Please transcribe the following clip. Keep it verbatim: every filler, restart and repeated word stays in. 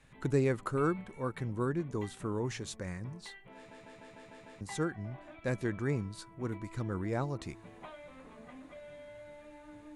Could they have curbed or converted those ferocious bands? And certain that their dreams would have become a reality.